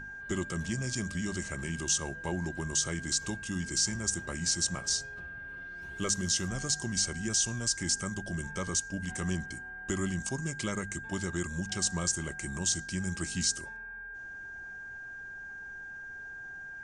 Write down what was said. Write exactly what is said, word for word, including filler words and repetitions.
Pero también hay en Río de Janeiro, Sao Paulo, Buenos Aires, Tokio y decenas de países más. Las mencionadas comisarías son las que están documentadas públicamente, pero el informe aclara que puede haber muchas más de las que no se tienen registro.